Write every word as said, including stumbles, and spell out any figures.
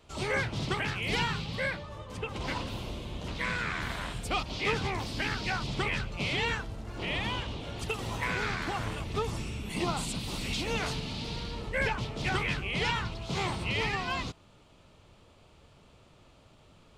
Insufficient.